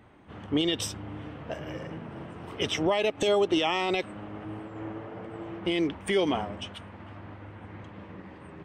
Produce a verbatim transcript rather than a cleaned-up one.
I mean, it's uh, it's right up there with the Ioniq in fuel mileage.